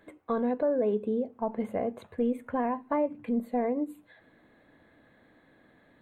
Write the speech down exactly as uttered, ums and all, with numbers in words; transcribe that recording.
Honourable Lady opposite, please clarify the concerns.